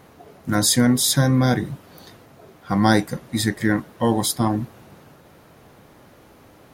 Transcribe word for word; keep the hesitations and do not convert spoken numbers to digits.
Nació en Saint Mary, Jamaica y se crio en August Town.